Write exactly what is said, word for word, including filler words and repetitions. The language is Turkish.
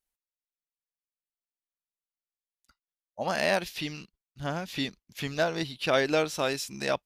Ama eğer film, ha, film, filmler ve hikayeler sayesinde yap